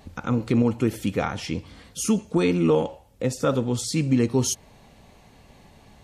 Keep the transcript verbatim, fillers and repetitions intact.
anche molto efficaci. Su quello è stato possibile costruire